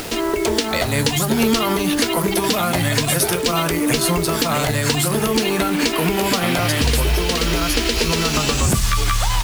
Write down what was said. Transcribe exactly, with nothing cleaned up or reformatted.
A ella le gusta mi mami con tu body. Este party es un safari. Todos miran cómo bailas, por tu andas. No, no, no, no, no.